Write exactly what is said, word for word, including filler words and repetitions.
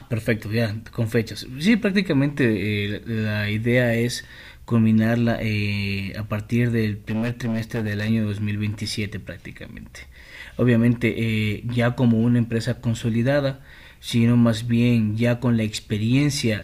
Perfecto, ya, con fechas. Sí, prácticamente eh, la idea es culminarla eh, a partir del primer trimestre del año dos mil veintisiete prácticamente. Obviamente eh, ya como una empresa consolidada, sino más bien ya con la experiencia